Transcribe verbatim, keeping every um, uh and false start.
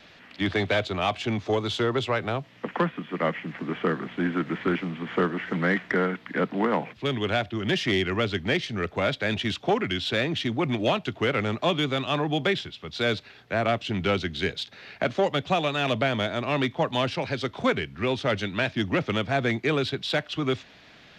Do you think that's an option for the service right now? Of course it's an option for the service. These are decisions the service can make uh, at will. Flynn would have to initiate a resignation request, and she's quoted as saying she wouldn't want to quit on an other than honorable basis, but says that option does exist. At Fort McClellan, Alabama, an Army court-martial has acquitted Drill Sergeant Matthew Griffin of having illicit sex with a...